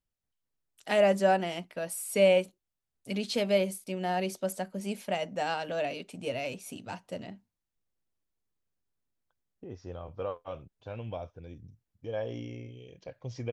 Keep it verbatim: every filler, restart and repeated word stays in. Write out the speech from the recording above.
Hai ragione, ecco, se riceveresti una risposta così fredda, allora io ti direi sì, vattene. Sì, sì, no, però cioè, non vattene, direi, cioè,